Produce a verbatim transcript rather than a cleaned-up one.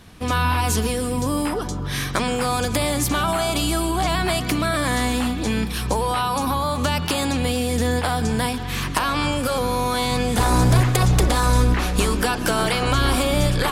My eyes of you, I'm gonna dance my way to you and make it mine. Oh, I won't hold back in the middle of the night. I'm going down, down, down, down. You got caught in my head like